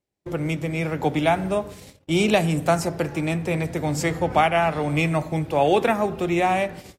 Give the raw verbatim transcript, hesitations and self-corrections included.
permiten ir recopilando y las instancias pertinentes en este Consejo para reunirnos junto a otras autoridades